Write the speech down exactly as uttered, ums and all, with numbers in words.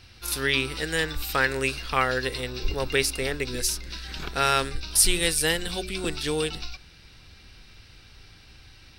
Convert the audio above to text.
three, and then finally hard, and, well, basically ending this. Um, see you guys then. Hope you enjoyed.